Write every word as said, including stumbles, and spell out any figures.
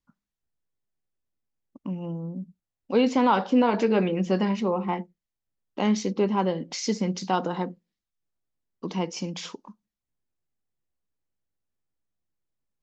嗯，我以前老听到这个名字，但是我还，但是对他的事情知道的还不太清楚。